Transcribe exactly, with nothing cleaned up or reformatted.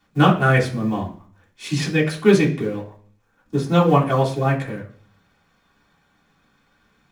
Not nice, Maman. She's an exquisite girl. There's no one else like her.